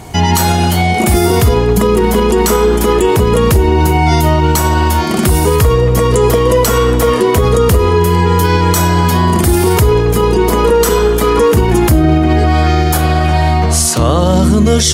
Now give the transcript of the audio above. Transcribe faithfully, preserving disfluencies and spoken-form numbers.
Sağınış